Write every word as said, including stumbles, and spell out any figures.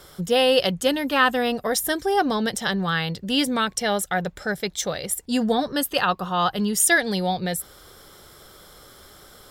day, a dinner gathering, or simply a moment to unwind, these mocktails are the perfect choice. You won't miss the alcohol, and you certainly won't miss